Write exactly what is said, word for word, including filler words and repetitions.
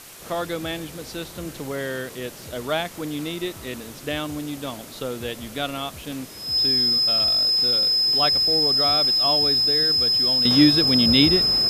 cargo management system to where it's a rack when you need it and it's down when you don't, so that you've got an option to, uh, to like a four-wheel drive, it's always there, but you only use it when you need it.